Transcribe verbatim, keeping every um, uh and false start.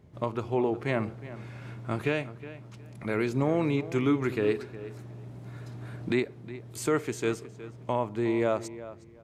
of the hollow pin. Okay? There is no need to lubricate the surfaces of the uh,